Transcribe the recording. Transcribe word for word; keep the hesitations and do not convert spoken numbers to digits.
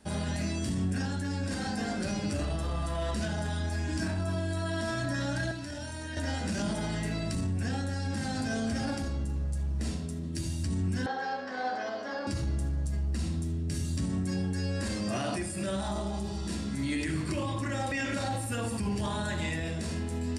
А ты знал, нелегко пробираться в тумане